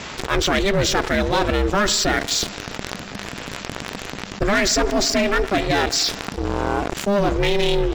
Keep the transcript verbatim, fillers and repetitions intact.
I'm sorry, Hebrews chapter eleven and verse six. A very simple statement, but yet full of meaning